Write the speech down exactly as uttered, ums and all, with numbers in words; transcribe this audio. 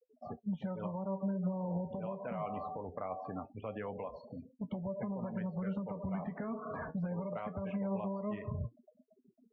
bilaterální spolupráci na řadě oblastí. Spolupráci v oblasti